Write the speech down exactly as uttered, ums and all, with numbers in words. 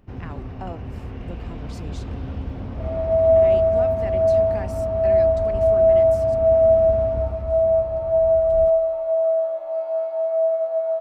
out of the conversation. And I love that it took us, I don't know, twenty-four minutes.